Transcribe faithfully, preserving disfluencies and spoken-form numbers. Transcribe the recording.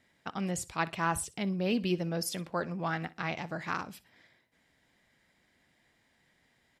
on this podcast and may be the most important one I ever have.